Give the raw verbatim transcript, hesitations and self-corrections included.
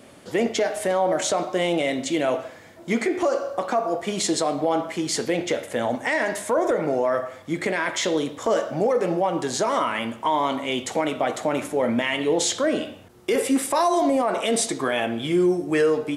inkjet film or something, and you know, you can put a couple of pieces on one piece of inkjet film, and furthermore, you can actually put more than one design on a twenty by twenty-four manual screen. If you follow me on Instagram, you will be